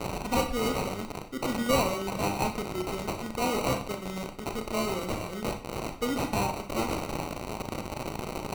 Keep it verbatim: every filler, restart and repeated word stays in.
Evacuation, which is known by acquisition to very often in the tutorial, is a part of practice.